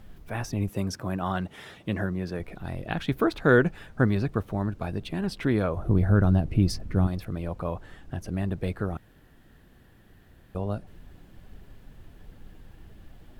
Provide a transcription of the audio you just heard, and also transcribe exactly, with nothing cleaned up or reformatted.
fascinating things going on in her music. I actually first heard her music performed by the Janus Trio, who we heard on that piece, Drawings from Ayoko. That's Amanda Baker on viola.